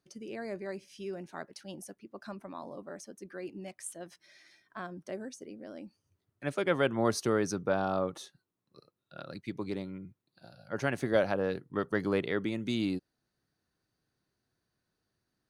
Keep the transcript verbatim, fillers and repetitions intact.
to the area very few and far between. So people come from all over. So it's a great mix of um, diversity, really. And I feel like I've read more stories about uh, like people getting uh, or trying to figure out how to re- regulate Airbnb.